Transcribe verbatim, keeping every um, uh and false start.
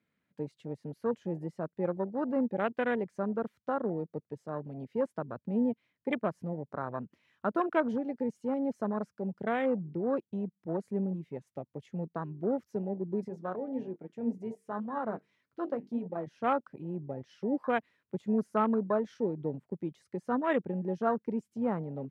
тысяча восемьсот шестьдесят первого года император Александр второй подписал манифест об отмене крепостного права. О том, как жили крестьяне в Самарском крае до и после манифеста, почему тамбовцы могут быть из Воронежа, и причем здесь Самара, кто такие Большак и Большуха, почему самый большой дом в купеческой Самаре принадлежал крестьянину,